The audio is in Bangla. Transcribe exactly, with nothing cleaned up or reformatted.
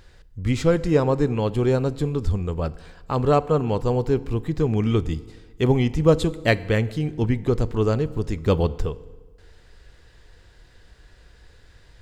বিষয়টি আমাদের নজরে আনার জন্য ধন্যবাদ। আমরা আপনার মতামতের প্রকৃত মূল্য দিই এবং ইতিবাচক এক ব্যাংকিং অভিজ্ঞতা প্রদানে প্রতিজ্ঞাবদ্ধ।